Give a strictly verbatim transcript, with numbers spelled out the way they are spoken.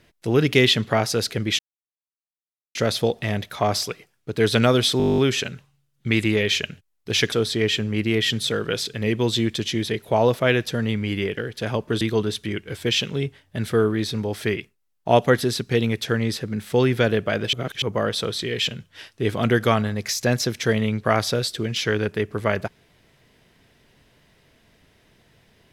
The litigation process can be stressful and costly, but there's another solution: mediation. The Chicago Association Mediation Service enables you to choose a qualified attorney mediator to help resolve a legal dispute efficiently and for a reasonable fee. All participating attorneys have been fully vetted by the Chicago Bar Association. They have undergone an extensive training process to ensure that they provide the